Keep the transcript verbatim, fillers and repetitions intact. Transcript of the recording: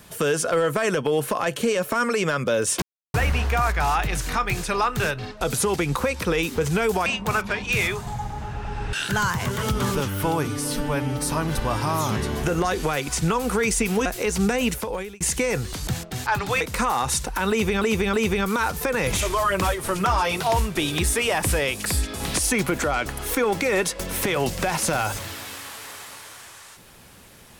Offers are available for IKEA family members. Lady Gaga is coming to London. Absorbing quickly with no one. When I put you live. The voice when times were hard. The lightweight, non-greasy mousse is made for oily skin. And we cast and leaving, leaving, leaving a matte finish. Tomorrow night from nine on B B C Essex. Superdrug. Feel good. Feel better.